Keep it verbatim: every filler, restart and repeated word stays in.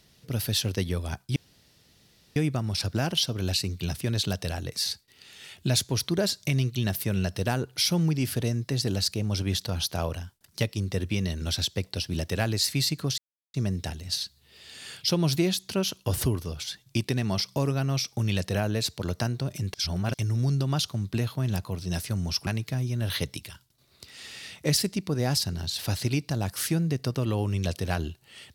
Profesor de yoga, y hoy vamos a hablar sobre las inclinaciones laterales. Las posturas en inclinación lateral son muy diferentes de las que hemos visto hasta ahora, ya que intervienen los aspectos bilaterales físicos y mentales. Somos diestros o zurdos y tenemos órganos unilaterales, por lo tanto, en un mundo más complejo en la coordinación muscular y energética. Este tipo de asanas facilita la acción de todo lo unilateral,